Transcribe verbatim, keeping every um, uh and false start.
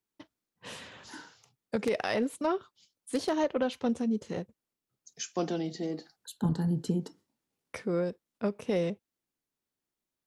Okay, eins noch. Sicherheit oder Spontanität? Spontanität. Spontanität. Cool. Okay.